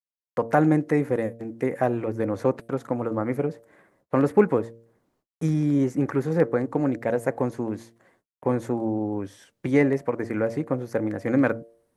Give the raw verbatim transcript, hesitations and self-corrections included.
totalmente diferente a los de nosotros como los mamíferos, son los pulpos. Y s- incluso se pueden comunicar hasta con sus, con sus pieles, por decirlo así, con sus terminaciones mer-